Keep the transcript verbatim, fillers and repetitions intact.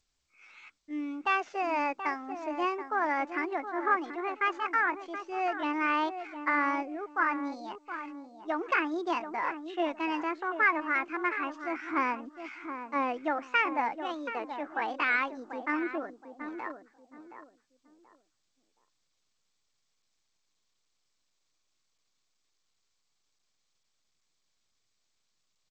嗯，但是等时间过了长久之后，你就会发现，哦，其实原来，呃，如果你勇敢一点的去跟人家说话的话，他们还是很，呃，友善的，愿意的去回答以及帮助你的。